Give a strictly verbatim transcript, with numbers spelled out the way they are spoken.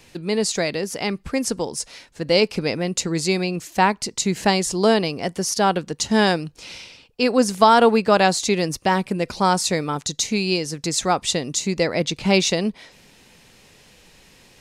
administrators and principals for their commitment to resuming face-to-face learning at the start of the term. It was vital we got our students back in the classroom after two years of disruption to their education.